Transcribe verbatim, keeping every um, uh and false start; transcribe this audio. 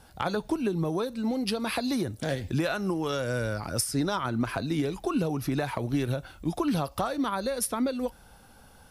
على كل المواد المنتجة محليا. أي. لأنه الصناعة المحلية كلها والفلاحة وغيرها كلها قائمة على استعمال الوقت.